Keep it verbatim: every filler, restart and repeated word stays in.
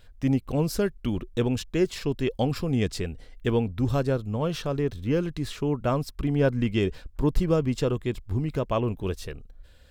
তিনি concert tour এবং stage শোতে অংশ নিয়েছেন এবং দুহাজার নয় সালের রিয়্যালিটি শো ডান্স প্রিমিয়ার লিগের প্রতিভা বিচারকের ভূমিকা পালন করেছেন।